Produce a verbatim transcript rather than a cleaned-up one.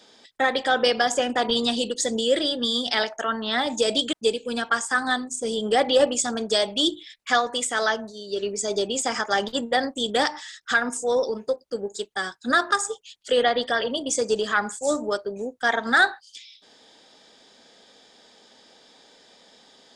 radikal bebas yang tadinya hidup sendiri nih elektronnya jadi jadi punya pasangan sehingga dia bisa menjadi healthy cell lagi, jadi bisa jadi sehat lagi dan tidak harmful untuk tubuh kita. Kenapa sih free radikal ini bisa jadi harmful buat tubuh? Karena